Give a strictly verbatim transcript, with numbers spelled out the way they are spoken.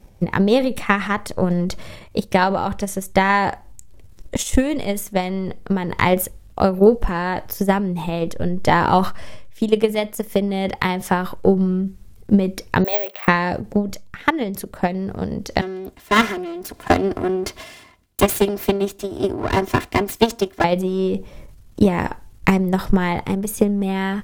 in Amerika hat. Und ich glaube auch, dass es da schön ist, wenn man als Europa zusammenhält und da auch viele Gesetze findet, einfach um mit Amerika gut handeln zu können und ähm, verhandeln zu können. Und deswegen finde ich die E U einfach ganz wichtig, weil sie ja einem nochmal ein bisschen mehr